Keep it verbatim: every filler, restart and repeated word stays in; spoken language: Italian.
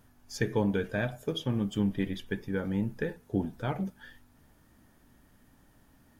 Secondo e terzo sono giunti rispettivamente Coulthard